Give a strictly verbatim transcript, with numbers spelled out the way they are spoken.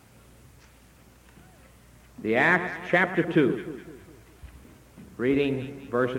The Acts chapter two, reading verses